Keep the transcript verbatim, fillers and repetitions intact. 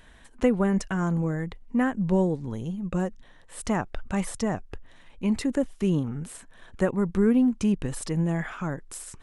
They went onward, not boldly, but step by step, into the themes that were brooding deepest in their hearts,